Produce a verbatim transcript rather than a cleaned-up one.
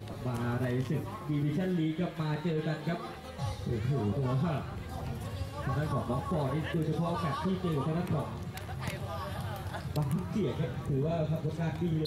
มาในศึกดิวิชั่นลีกกับมาเจอกันครับโอ้โหตัวค่ะทางด้านของน้องฟอร์นี่โดยเฉพาะแมตช์ที่เจอทางด้านของบางเกียรติถือว่าทำผลงานดี